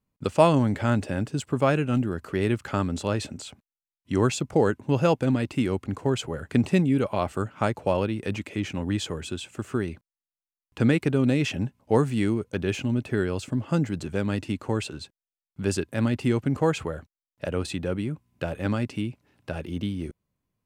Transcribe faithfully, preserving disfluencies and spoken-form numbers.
The following content is provided under a Creative Commons license. Your support will help M I T OpenCourseware continue to offer high-quality educational resources for free. To make a donation or view additional materials from hundreds of M I T courses, visit M I T OpenCourseware at o c w dot m i t dot e d u.